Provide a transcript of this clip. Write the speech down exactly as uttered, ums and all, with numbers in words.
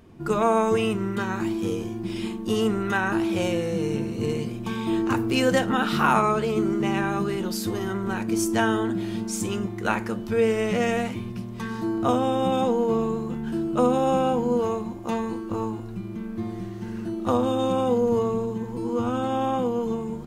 Go in my head, in my head. I feel that my heart in now, it'll swim like a stone, sink like a brick. Oh, oh, oh, oh, oh, oh, oh.